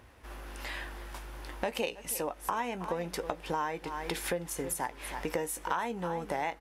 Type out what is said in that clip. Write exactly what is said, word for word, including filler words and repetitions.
Okay, so I am going to apply the difference inside because I know that